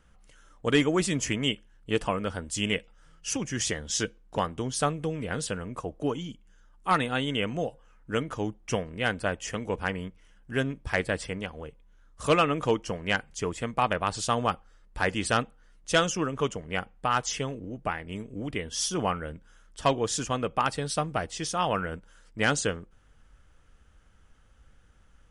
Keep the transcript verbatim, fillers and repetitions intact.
我的一个微信群里也讨论得很激烈，数据显示广东、山东两省人口过亿，二零二一年末人口总量在全国排名仍排在前两位。河南人口总量九千八百八十三万，排第三；江苏人口总量八千五百零五点四万人，超过四川的八千三百七十二万人，两省